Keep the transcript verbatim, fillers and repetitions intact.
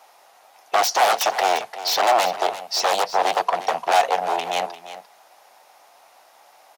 Esto ha hecho que solamente se haya podido contemplar el movimiento